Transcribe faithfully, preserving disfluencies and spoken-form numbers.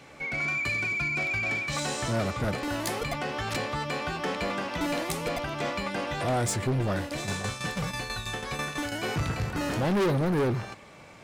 Pera, pera. Ah, esse aqui não vai. Maneiro, maneiro.